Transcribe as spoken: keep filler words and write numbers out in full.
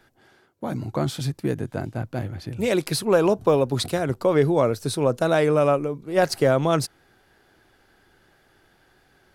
vaimon kanssa sitten vietetään tämä päivä sillä. Niin, eli sulla ei loppujen lopuksi käynyt kovin huonosti. Sulla on tänä illalla jätskiä ja mans.